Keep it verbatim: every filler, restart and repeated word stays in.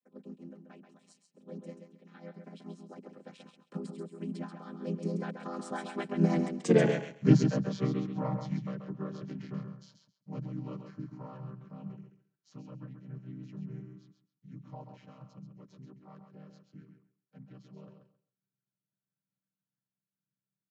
Looking in the right place. With LinkedIn, you can hire professionals like a professional. Post your free job on linkedin.com slash recommend today. This episode is brought to you by Progressive Insurance. Whether you love true crime or comedy, celebrity interviews or news, you call the shots on what's in your podcast too. And guess what?